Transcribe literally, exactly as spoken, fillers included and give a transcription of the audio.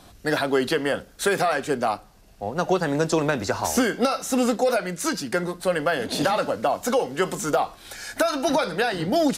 那个韩国瑜见面了，所以他来劝他。哦，那郭台铭跟中联办比较好。是，那是不是郭台铭自己跟中联办有其他的管道？这个我们就不知道。但是不管怎么样，以目前